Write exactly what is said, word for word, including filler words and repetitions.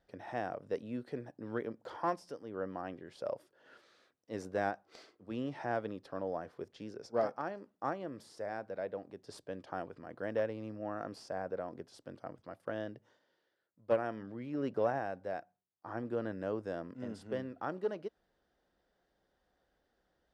can have, that you can re- constantly remind yourself, is that we have an eternal life with Jesus. Right. I, I'm I am sad that I don't get to spend time with my granddaddy anymore. I'm sad that I don't get to spend time with my friend. But I'm really glad that I'm going to know them mm-hmm. and spend, I'm going to get